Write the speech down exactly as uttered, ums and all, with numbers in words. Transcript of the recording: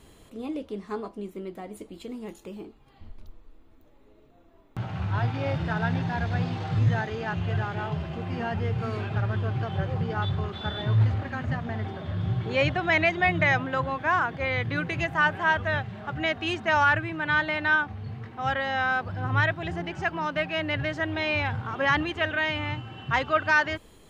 हैं, लेकिन हम अपनी जिम्मेदारी से पीछे नहीं हटते हैं। आज ये चालानी कार्रवाई की जा रही है आपके द्वारा, क्योंकि आज एक करवा चौथ का व्रत भी आप कर रहे हो, किस प्रकार से आप मैनेज कर रहे हो? यही तो मैनेजमेंट है हम लोगों का कि ड्यूटी के साथ साथ अपने तीज त्यौहार भी मना लेना। और हमारे पुलिस अधीक्षक महोदय के निर्देशन में अभियान भी चल रहे हैं, हाईकोर्ट का आदेश